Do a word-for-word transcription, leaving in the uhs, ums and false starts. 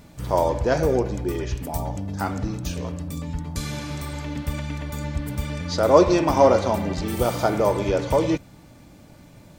تا ده اردیبهشت ماه تمدید شد. سرای مهارت آموزی و خلاقیت‌های